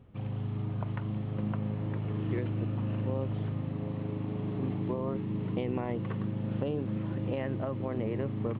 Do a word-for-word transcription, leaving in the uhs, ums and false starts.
Here's the book, and my fame and of our native flip